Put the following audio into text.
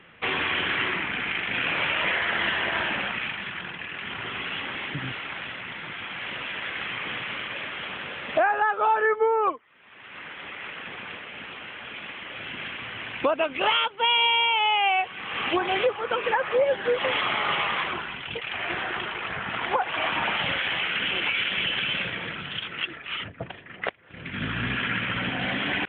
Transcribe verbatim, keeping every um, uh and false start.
Έλα γόρι μου! Φωτογράφε! Πού είναι οι φωτογραφίες σου!